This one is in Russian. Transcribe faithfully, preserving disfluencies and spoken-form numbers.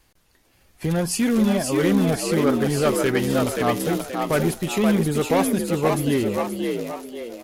Финансирование временных сил Организации Объединенных Наций по обеспечению безопасности в Абьее.